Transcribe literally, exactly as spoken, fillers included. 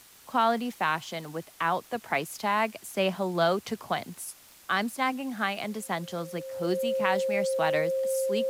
quality fashion without the price tag, say hello to Quince. I'm snagging high-end essentials like cozy cashmere sweaters, sleek